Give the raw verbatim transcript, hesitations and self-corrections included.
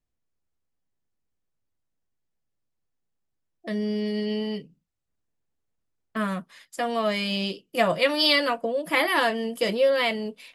Ừm, à, xong rồi kiểu em nghe nó cũng khá là kiểu như là